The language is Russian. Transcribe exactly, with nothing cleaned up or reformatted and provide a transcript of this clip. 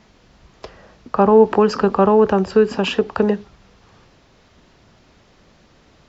корова польская корова танцует с ошибками